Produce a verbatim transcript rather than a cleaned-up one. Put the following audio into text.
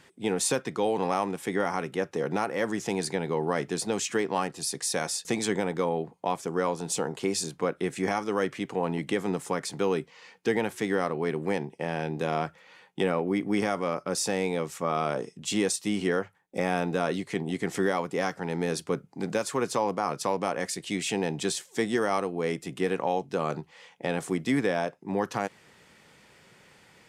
you know, set the goal and allow them to figure out how to get there. Not everything is going to go right. There's no straight line to success. Things are going to go off the rails in certain cases, but if you have the right people and you give them the flexibility, they're going to figure out a way to win. And, uh, you know, we, we have a, a saying of uh, G S D here, and uh, you can you can figure out what the acronym is, but that's what it's all about. It's all about execution and just figure out a way to get it all done. And if we do that, more time